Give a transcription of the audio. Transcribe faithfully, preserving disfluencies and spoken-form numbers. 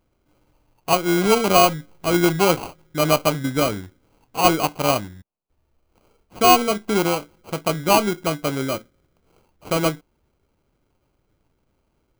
Ang inyong rad ay lubos na napagbigay, Al-Akram. Siya ang nagturo sa paggamit ng panulat, sa nag